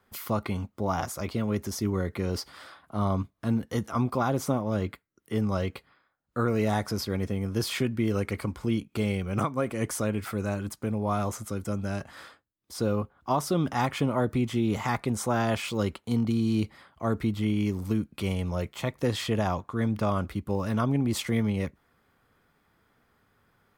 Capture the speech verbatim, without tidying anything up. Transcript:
fucking blast. I can't wait to see where it goes. Um, and it, I'm glad it's not like in like early access or anything. This should be like a complete game, and I'm like excited for that. It's been a while since I've done that. So awesome action R P G, hack and slash, like indie R P G loot game. Like check this shit out, Grim Dawn, people. And I'm going to be streaming it